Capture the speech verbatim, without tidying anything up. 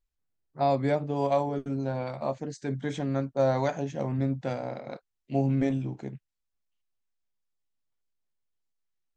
اه بياخدوا اول اه فيرست امبريشن ان انت وحش او ان انت مهمل وكده.